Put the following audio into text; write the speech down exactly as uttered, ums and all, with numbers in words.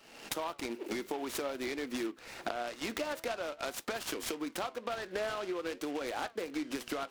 talking before we started the interview. Uh, you guys got a, a special, so we talk about it now. You want it to wait? I think you just dropped